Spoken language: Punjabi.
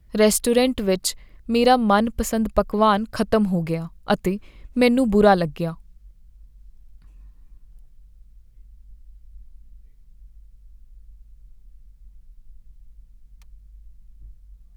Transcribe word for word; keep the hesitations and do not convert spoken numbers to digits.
ਰੈਸਟੋਰੈਂਟ ਵਿੱਚ ਮੇਰਾ ਮਨਪਸੰਦ ਪਕਵਾਨ ਖ਼ਤਮ ਹੋ ਗਿਆ ਅਤੇ ਮੈਨੂੰ ਬੁਰਾ ਲੱਗਿਆ।